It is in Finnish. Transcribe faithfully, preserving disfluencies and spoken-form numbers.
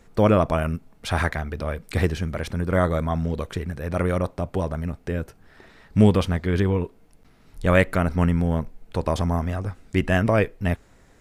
todella paljon sähäkämpi toi kehitysympäristö nyt reagoimaan muutoksiin, että ei tarvitse odottaa puolta minuuttia, että muutos näkyy sivulla. Ja veikkaan, että moni muu on tota samaa mieltä. Viteen tai ne.